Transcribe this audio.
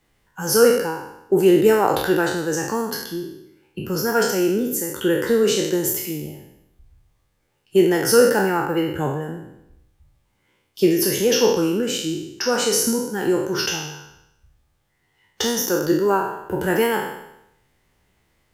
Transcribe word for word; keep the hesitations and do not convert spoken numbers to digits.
A Zojka uwielbiała odkrywać nowe zakątki i poznawać tajemnice, które kryły się w gęstwinie. Jednak Zojka miała pewien problem. Kiedy coś nie szło po jej myśli, czuła się smutna i opuszczona. Często, gdy była poprawiana